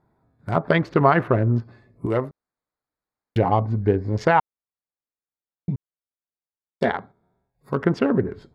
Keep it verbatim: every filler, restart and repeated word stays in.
Not thanks to my friends who have Jobs Business app. app for conservatives.